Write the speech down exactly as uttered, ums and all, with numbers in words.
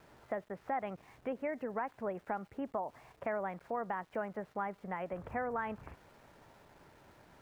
says the setting to hear directly from people. Caroline Forbach joins us live tonight. And Caroline,